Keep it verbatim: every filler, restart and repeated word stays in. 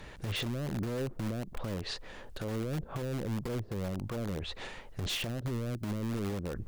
They should not go from that place till they went home embracing like brothers, and shouting like men delivered.